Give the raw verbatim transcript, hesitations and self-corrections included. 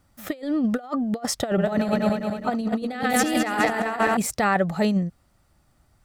Film blockbuster बन्यो अनि मीनाक्षी राजा star भइन्।